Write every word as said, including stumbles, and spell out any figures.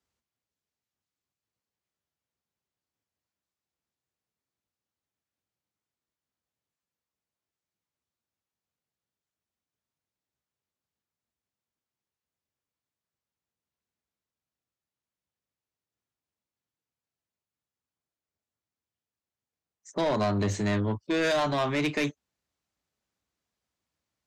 そうなんですね。僕、あの、アメリカ行っ